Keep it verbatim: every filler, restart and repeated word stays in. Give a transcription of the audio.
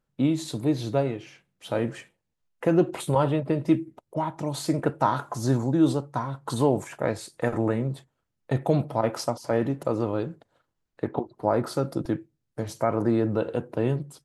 Isso, vezes dez, percebes? Cada personagem tem tipo quatro ou cinco ataques, evolui os ataques, ouve, esquece, é lindo, é complexa a série, estás a ver? É complexa, tu tipo, tens de estar ali ad- atento.